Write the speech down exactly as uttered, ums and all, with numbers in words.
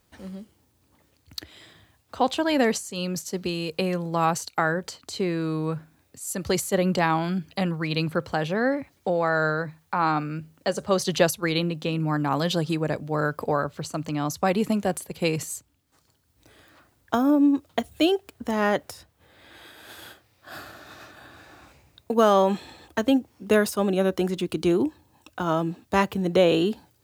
Mhm. Culturally, there seems to be a lost art to simply sitting down and reading for pleasure or um, as opposed to just reading to gain more knowledge like you would at work or for something else. Why do you think that's the case? Um, I think that, well, I think there are so many other things that you could do. Um, back in the day,